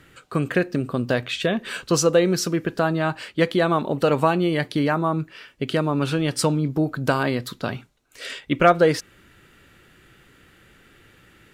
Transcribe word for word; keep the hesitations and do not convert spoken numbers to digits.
konkretnym kontekście, to zadajemy sobie pytania, jakie ja mam obdarowanie, jakie ja mam, jakie ja mam marzenie, co mi Bóg daje tutaj. I prawda jest